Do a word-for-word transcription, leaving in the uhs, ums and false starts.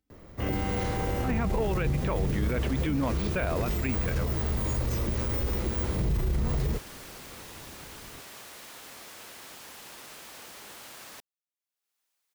I have already told you that we do not sell at retail.